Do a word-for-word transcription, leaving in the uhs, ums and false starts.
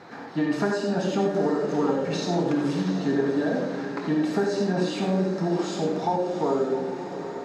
Il y a une fascination pour, pour la puissance de vie qu'est la bière, il y a une fascination pour son propre